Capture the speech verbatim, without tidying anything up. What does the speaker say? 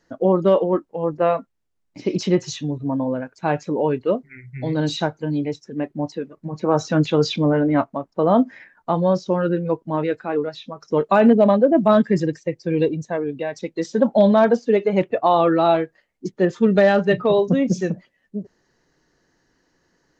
Orada or, orada işte iç iletişim uzmanı olarak title oydu. Hı hı. Onların şartlarını iyileştirmek, motiv- motivasyon çalışmalarını yapmak falan. Ama sonra dedim yok, mavi yakayla uğraşmak zor. Aynı zamanda da bankacılık sektörüyle interview gerçekleştirdim. Onlar da sürekli happy hour'lar, işte full beyaz yaka olduğu için